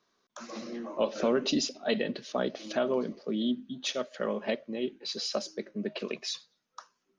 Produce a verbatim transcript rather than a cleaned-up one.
Authorities identified fellow employee Beecher Farrell Hackney as a suspect in the killings.